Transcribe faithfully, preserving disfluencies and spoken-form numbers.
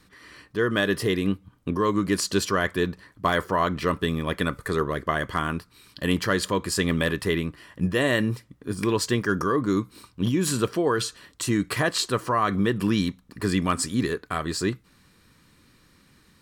They're meditating. Grogu gets distracted by a frog jumping like in a because they're like by a pond, and he tries focusing and meditating. And then his little stinker Grogu uses the Force to catch the frog mid leap because he wants to eat it, obviously.